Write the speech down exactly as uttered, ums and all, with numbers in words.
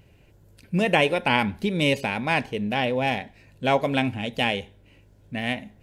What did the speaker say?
เมื่อใดก็ตามที่เมย์สามารถเห็นได้ว่าเรากำลังหายใจนะ